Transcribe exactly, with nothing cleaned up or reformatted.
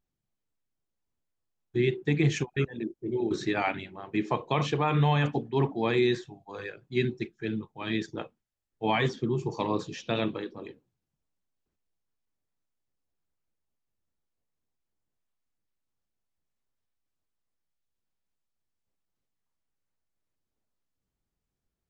بيتجه شوية للفلوس، يعني ما بيفكرش بقى ان هو ياخد دور كويس وينتج فيلم كويس، لا، هو عايز فلوس وخلاص يشتغل بأي طريقة.